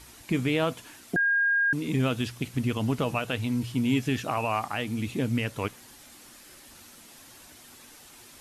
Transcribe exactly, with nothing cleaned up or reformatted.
gewährt. Also sie spricht mit ihrer Mutter weiterhin Chinesisch, aber eigentlich mehr Deutsch.